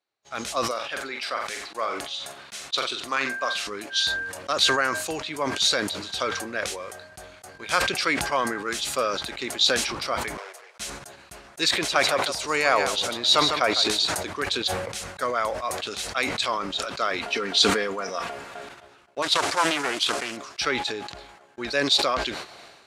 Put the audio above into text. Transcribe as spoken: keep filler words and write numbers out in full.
and other heavily trafficked roads, such as main bus routes. That's around forty-one percent of the total network. We have to treat primary routes first to keep essential traffic moving. This can take up to three hours, and in some cases the gritters go out up to eight times a day during severe weather. Once our primary routes have been treated, we then start to